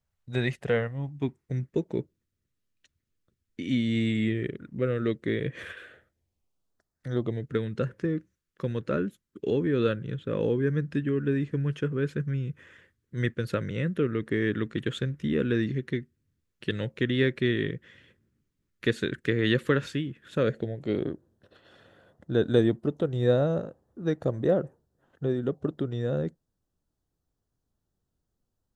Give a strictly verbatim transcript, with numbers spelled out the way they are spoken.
de distraerme un po- un poco. Y bueno, lo que, lo que me preguntaste como tal, obvio, Dani. O sea, obviamente yo le dije muchas veces mi, mi pensamiento, lo que, lo que yo sentía, le dije que, que no quería que, que, se- que ella fuera así, ¿sabes? Como que le, le di oportunidad de cambiar. Le di la oportunidad de...